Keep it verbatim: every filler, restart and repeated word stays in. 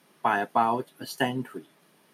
by about a century.